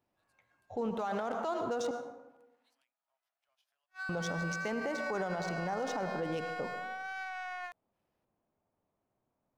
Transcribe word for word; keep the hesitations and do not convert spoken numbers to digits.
Junto a Norton, dos segundos asistentes fueron asignados al proyecto.